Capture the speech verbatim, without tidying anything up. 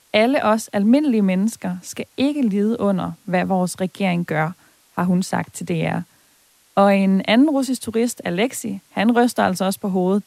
Alle os almindelige mennesker skal ikke lide under, hvad vores regering gør, har hun sagt til D R. Og en anden russisk turist, Alexei, han ryster altså også på hovedet.